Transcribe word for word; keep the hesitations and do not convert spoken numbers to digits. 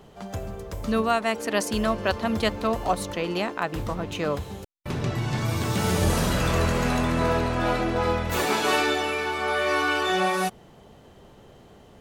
Novavax રસીનો પ્રથમ જથ્થો ઓસ્ટ્રેલિયા આવી પહોંચ્યો.